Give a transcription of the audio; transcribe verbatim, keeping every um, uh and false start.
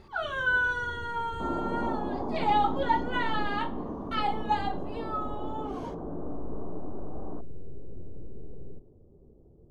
เจลเพื่อนรัก I love you